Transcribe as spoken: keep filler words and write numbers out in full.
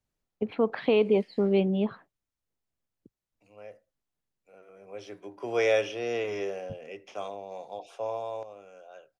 Il faut créer des souvenirs. Ouais. Euh, moi, j'ai beaucoup voyagé euh, étant enfant, euh,